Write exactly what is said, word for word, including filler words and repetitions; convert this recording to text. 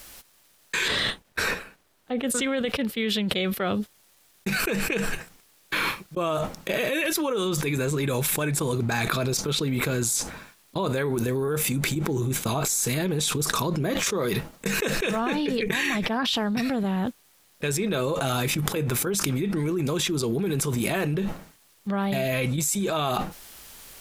I can see where the confusion came from. But it's one of those things that's, you know, funny to look back on, especially because, oh, there were there were a few people who thought Samus was called Metroid. Right. Oh my gosh, I remember that. Because, you know, uh, if you played the first game, you didn't really know she was a woman until the end. Right. And you see, uh,